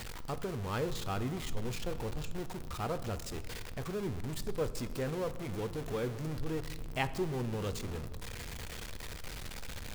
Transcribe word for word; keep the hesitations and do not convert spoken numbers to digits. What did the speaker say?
আপনার মায়ের শারীরিক সমস্যার কথা শুনে খুব খারাপ লাগছে। এখন আমি বুঝতে পারছি কেন আপনি গত কয়েকদিন ধরে এত মনমরা ছিলেন।